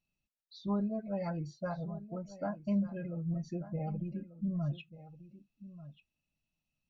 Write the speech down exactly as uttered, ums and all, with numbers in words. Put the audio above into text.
Suele realizar la puesta entre los meses de abril y mayo.